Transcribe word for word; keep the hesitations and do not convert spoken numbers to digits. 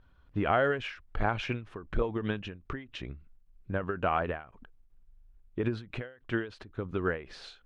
The Irish passion for pilgrimage and preaching never died out. It is a characteristic of the race.